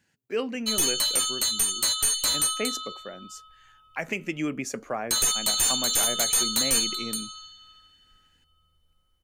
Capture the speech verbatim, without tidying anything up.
building your list of reviews and Facebook friends. I think that you would be surprised to find out how much I've actually made in